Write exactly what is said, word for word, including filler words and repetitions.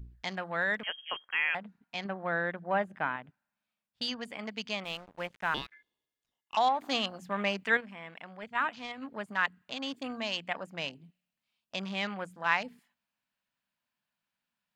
and the Word was God, and the Word was God. He was in the beginning with God. All things were made through him, and without him was not anything made that was made. In him was life,